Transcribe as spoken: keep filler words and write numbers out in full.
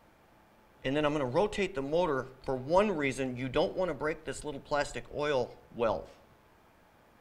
And then I'm going to rotate the motor for one reason. You don't want to break this little plastic oil well.